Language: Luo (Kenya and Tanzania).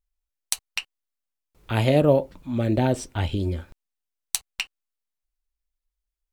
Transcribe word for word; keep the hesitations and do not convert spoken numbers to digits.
Ahero mandas ahinya